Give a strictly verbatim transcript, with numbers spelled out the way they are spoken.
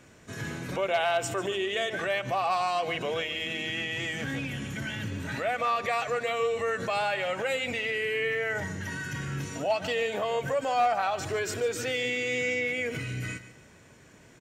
But as for me and Grandpa, we believe Grandma got run over by a reindeer walking home from our house Christmas Eve.